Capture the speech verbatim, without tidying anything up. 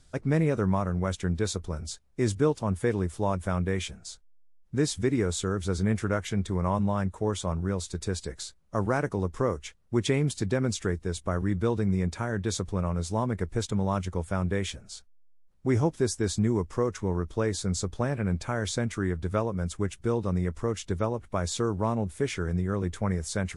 like many other modern Western disciplines, is built on fatally flawed foundations. This video serves as an introduction to an online course on real statistics, a radical approach, which aims to demonstrate this by rebuilding the entire discipline on Islamic epistemological foundations. We hope this this new approach will replace and supplant an entire century of developments which build on the approach developed by Sir Ronald Fisher in the early twentieth century.